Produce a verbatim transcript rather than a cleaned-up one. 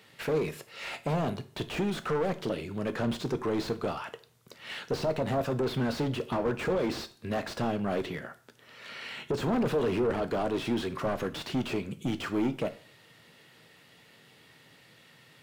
faith, and to choose correctly when it comes to the grace of God. The second half of this message, Our Choice, next time right here. It's wonderful to hear how God is using Crawford's teaching each week.